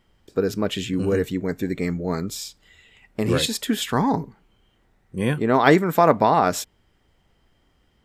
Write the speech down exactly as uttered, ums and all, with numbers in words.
but as much as you mm-hmm. would if you went through the game once. And he's right. just too strong. Yeah. You know, I even fought a boss.